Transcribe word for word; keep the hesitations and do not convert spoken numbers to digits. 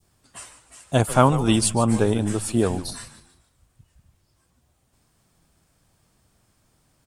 I found these one day in the field.